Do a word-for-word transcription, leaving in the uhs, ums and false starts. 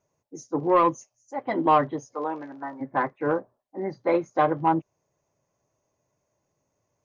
is the world's second largest aluminum manufacturer and is based out of Montreal.